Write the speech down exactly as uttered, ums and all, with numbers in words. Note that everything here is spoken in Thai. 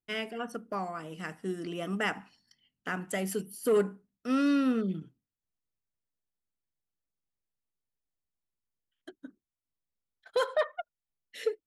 แม่ก็สปอยค่ะคือเลี้ยงแบบตามใจสุดๆอืม